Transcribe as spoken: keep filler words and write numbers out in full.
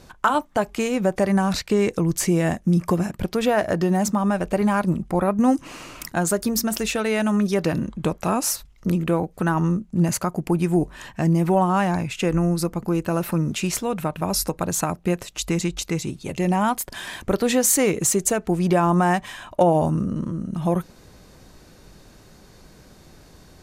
A taky veterinářky Lucie Míkové, protože dnes máme veterinární poradnu. Zatím jsme slyšeli jenom jeden dotaz. Nikdo k nám dneska ku podivu nevolá. Já ještě jednou zopakuji telefonní číslo dva dva jedna pět pět čtyři čtyři jedenáct, protože si sice povídáme o horké